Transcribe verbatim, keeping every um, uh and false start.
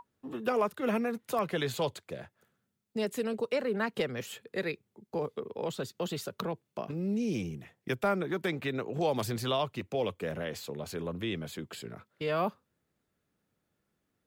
jalat, kyllähän ne nyt saakeli sotkee. Niin, että siinä on eri näkemys eri osissa kroppaa. Niin. Ja tämän jotenkin huomasin sillä Aki Polkee reissulla silloin viime syksynä. Joo.